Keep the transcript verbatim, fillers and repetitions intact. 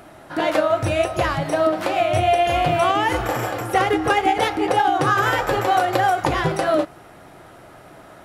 करोगे क्या लोगे, और सर पर रख दो हाथ, बोलो क्या लो।